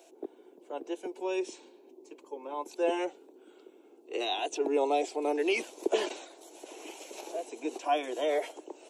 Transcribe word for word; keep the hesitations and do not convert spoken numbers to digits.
Front diff in place. Typical mounts there. Yeah, that's a real nice one underneath. That's a good tire there.